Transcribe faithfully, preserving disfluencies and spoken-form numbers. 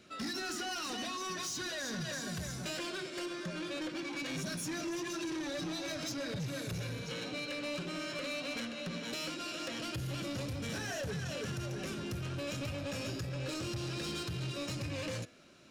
Idę za, молодцы! За цілу воду, молодцы!